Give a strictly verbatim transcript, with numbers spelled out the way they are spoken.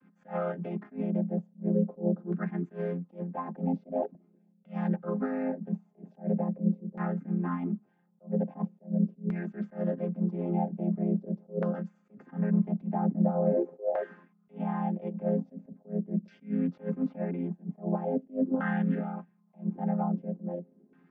So they created this really cool comprehensive Give Back initiative. And over this, it started back in two thousand nine. Over the past seventeen years or so that they've been doing it, they've raised a total of six hundred fifty thousand dollars. And it goes to support their two chosen charities. And so Y S C is one, and Center Volunteers and